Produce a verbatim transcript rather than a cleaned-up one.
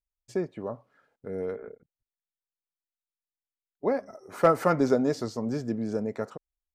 C'est, tu vois. Euh, ouais, fin, fin des années soixante-dix, début des années quatre-vingts.